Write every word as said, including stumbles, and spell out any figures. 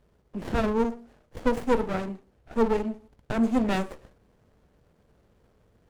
i hawl, holl hirwain, hywyn, anhunedd.